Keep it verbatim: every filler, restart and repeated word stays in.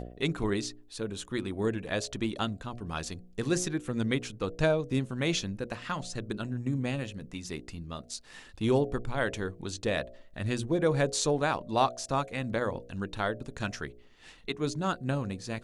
Inquiries, so discreetly worded as to be uncompromising, elicited from the maître d'hôtel the information that the house had been under new management these eighteen months. The old proprietor was dead, and his widow had sold out lock, stock, and barrel and retired to the country. It was not known exactly